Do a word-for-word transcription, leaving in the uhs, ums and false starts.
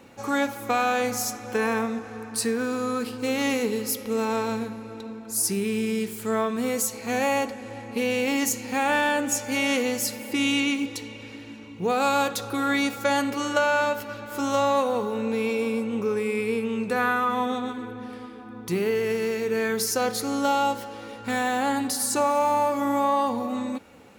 Sacrificed them to his blood. See from his head, his hands, his feet, what grief and love flow mingling down. Did e'er such love and sorrow